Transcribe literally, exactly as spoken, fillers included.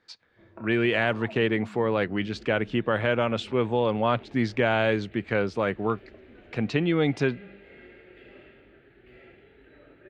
really advocating for, like, we just got to keep our head on a swivel and watch these guys because, like, we're continuing to